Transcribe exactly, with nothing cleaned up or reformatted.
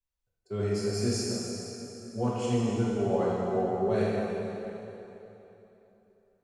to his assistant, watching the boy walk away.